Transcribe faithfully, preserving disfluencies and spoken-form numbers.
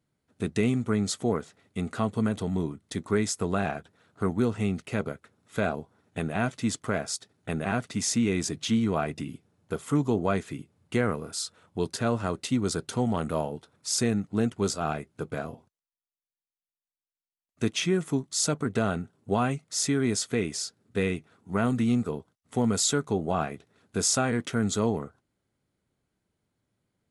The dame brings forth, in complimental mood, to grace the lad, her Wilhelm Quebec, fell, and aft he's pressed, and aft he sees a guid, the frugal wifey, garrulous, will tell how tea was a tomond auld, sin lint was I, the bell. The cheerful supper done, why, serious face, they, round the ingle, form a circle wide, the sire turns o'er,